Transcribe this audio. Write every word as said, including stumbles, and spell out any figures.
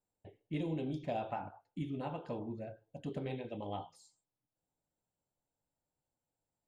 Era una mica a part i donava cabuda a tota mena de malalts.